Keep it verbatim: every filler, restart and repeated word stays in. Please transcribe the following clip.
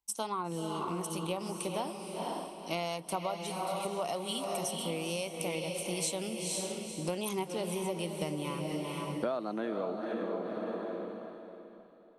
أصلًا على الإنستجرام وكده آآ كbudget حلو أوي، كسفريات، كrelaxation الدنيا هناك لذيذة جدًا يعني. فعلًا أيوه.